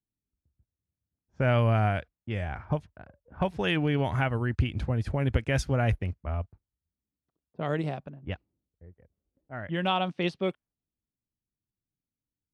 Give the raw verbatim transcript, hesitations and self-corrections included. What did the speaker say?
So, uh, yeah, ho- hopefully we won't have a repeat in twenty twenty, but guess what I think, Bob? It's already happening. Yeah. Very good. All right. You're not on Facebook?